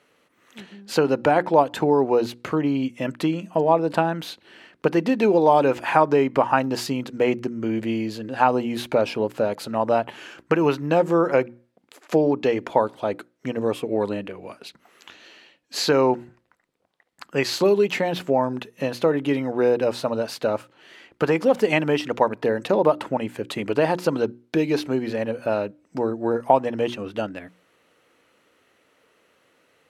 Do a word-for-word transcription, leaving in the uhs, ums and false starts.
Mm-hmm. So the backlot tour was pretty empty a lot of the times. But they did do a lot of how they behind the scenes made the movies and how they used special effects and all that. But it was never a full day park like Universal Orlando was. So they slowly transformed and started getting rid of some of that stuff. But they left the animation department there until about twenty fifteen. But they had some of the biggest movies uh, where, where all the animation was done there.